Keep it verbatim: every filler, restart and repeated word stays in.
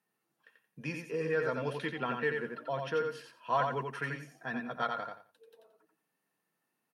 These areas are mostly planted with orchards, hardwood trees, and abaca.